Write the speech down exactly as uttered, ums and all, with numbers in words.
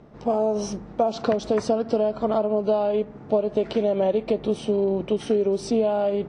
Pa baš kao što je Solito rekao, naravno da i pored te Kine Amerike tu su, tu su i Rusija i